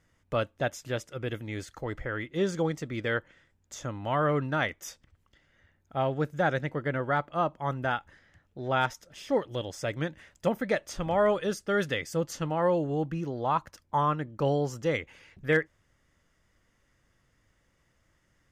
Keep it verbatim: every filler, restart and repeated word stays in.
But that's just a bit of news. Corey Perry is going to be there tomorrow night. Uh, with that, I think we're going to wrap up on that last short little segment. Don't forget, tomorrow is Thursday, so tomorrow will be Locked On Gulls Day. There